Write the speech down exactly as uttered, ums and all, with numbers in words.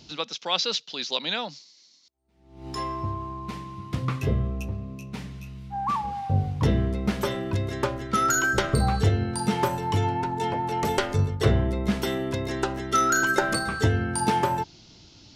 about this process, please let me know.